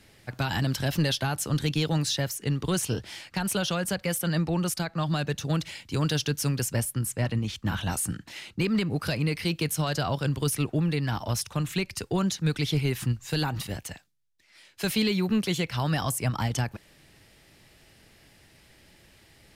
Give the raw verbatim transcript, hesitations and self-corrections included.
Bei einem Treffen der Staats- und Regierungschefs in Brüssel. Kanzler Scholz hat gestern im Bundestag nochmal betont, die Unterstützung des Westens werde nicht nachlassen. Neben dem Ukraine-Krieg geht es heute auch in Brüssel um den Nahostkonflikt und mögliche Hilfen für Landwirte. Für viele Jugendliche kaum mehr aus ihrem Alltag